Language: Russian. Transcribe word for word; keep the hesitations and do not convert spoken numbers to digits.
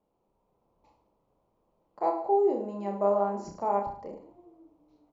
какой у меня баланс карты